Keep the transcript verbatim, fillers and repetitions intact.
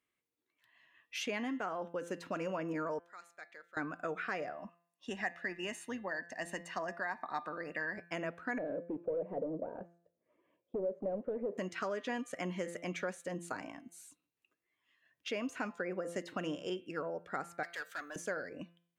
Shannon Bell was a twenty-one-year-old prospector from Ohio. He had previously worked as a telegraph operator and a printer before heading west. He was known for his intelligence and his interest in science. James Humphrey was a twenty-eight-year-old prospector from Missouri.